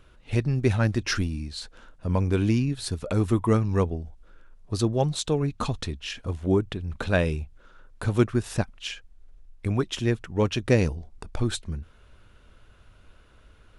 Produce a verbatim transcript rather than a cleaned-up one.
Hidden behind the trees, among the leaves of overgrown rubble, was a one-storey cottage of wood and clay, covered with thatch, in which lived Roger Gale, the postman.